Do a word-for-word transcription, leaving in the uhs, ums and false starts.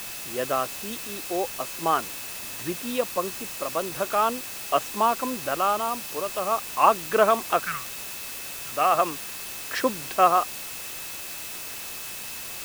यदा C E ओ अस्मान् द्वितीयपङ्क्तिप्रबन्धकान् अस्माकं दलानां पुरतः आग्रहम् अकरोत् तदाहं क्षुब्धः